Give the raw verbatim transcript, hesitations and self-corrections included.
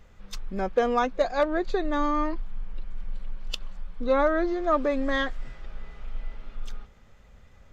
Nothing like the original. The original Big Mac.